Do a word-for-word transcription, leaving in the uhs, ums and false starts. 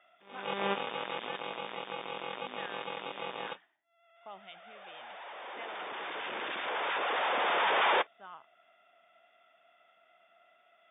kauhean hyvin sellaisessa